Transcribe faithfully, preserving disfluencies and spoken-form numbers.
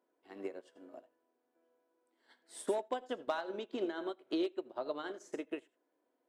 ध्यान दे रहा सुनने वाला। स्वपच वाल्मीकि नामक एक भगवान श्री कृष्ण